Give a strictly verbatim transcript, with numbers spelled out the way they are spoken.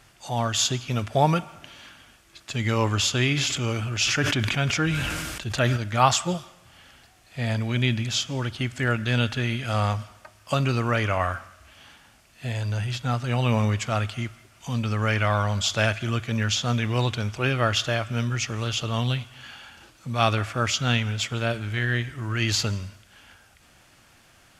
are seeking employment to go overseas to a restricted country to take the gospel, and we need to sort of keep their identity uh, under the radar. And uh, he's not the only one we try to keep under the radar on staff. You look in your Sunday bulletin, three of our staff members are listed only by their first name, and it's for that very reason.